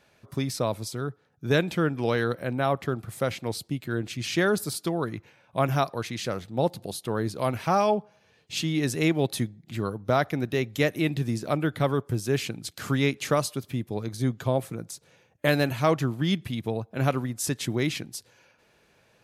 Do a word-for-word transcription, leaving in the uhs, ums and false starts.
police officer, then turned lawyer, and now turned professional speaker. And she shares the story on how, or she shares multiple stories on how she is able to, you're back in the day, get into these undercover positions, create trust with people, exude confidence, and then how to read people and how to read situations.